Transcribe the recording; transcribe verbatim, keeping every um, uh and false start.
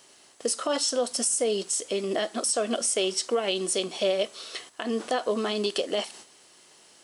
There's quite a lot of seeds in, uh, not sorry, not seeds, grains in here, and that will mainly get left